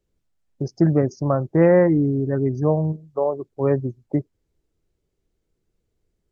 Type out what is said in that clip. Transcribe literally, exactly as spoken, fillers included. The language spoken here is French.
le style vestimentaire et les régions dont je pourrais visiter.